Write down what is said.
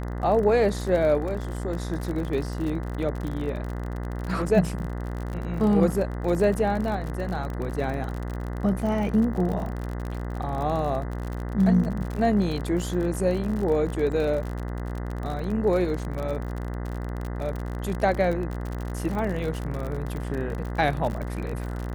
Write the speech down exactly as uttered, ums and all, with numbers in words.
啊，我也是，我也是硕士，这个学期要毕业。我在，嗯嗯，我在我在加拿大，你在哪个国家呀？我在英国。哦，哎，那那你就是在英国觉得，啊、呃，英国有什么，呃，就大概其他人有什么就是爱好嘛之类的？